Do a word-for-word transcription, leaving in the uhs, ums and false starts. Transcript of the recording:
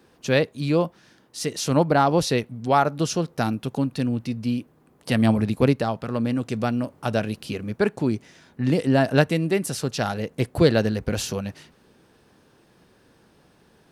Cioè io se sono bravo se guardo soltanto contenuti di, chiamiamoli di qualità, o perlomeno che vanno ad arricchirmi. Per cui le, la, la tendenza sociale è quella delle persone.